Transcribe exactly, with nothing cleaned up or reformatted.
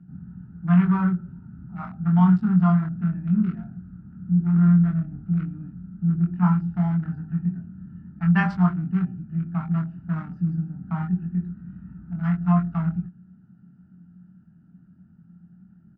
whenever uh, the monsoons are active in India, he would earn an M B A, he would be transformed as a cricketer. And that's what he did. He played a couple of uh, seasons in county cricket, and I thought county